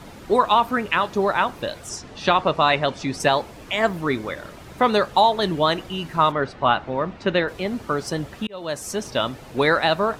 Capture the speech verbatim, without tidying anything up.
or offering outdoor outfits. Shopify helps you sell everywhere, from their all-in-one e-commerce platform to their in-person P O S system, wherever